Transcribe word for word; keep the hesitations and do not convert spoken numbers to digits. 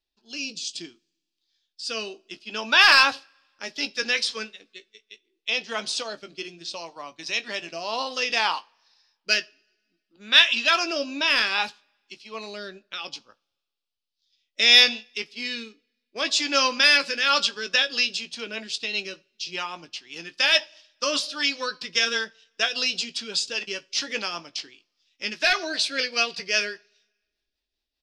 leads to. So if you know math, I think the next one, Andrew, I'm sorry if I'm getting this all wrong, because Andrew had it all laid out. But math, you got to know math if you want to learn algebra. And if you, once you know math and algebra, that leads you to an understanding of geometry. And if that, those three work together, that leads you to a study of trigonometry. And if that works really well together,